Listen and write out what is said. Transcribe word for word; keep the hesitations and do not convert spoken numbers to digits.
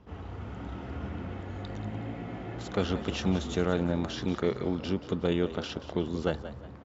скажи почему стиральная машинка эл джи подает ошибку з